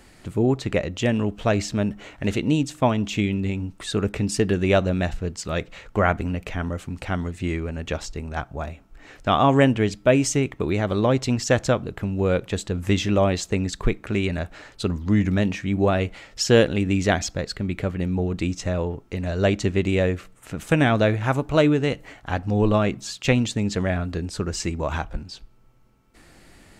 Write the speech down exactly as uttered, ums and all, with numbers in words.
of all to get a general placement, and if it needs fine-tuning, sort of consider the other methods like grabbing the camera from camera view and adjusting that way. Now our render is basic, but we have a lighting setup that can work just to visualize things quickly in a sort of rudimentary way. Certainly these aspects can be covered in more detail in a later video. For, for now though, have a play with it, add more lights, change things around and sort of see what happens.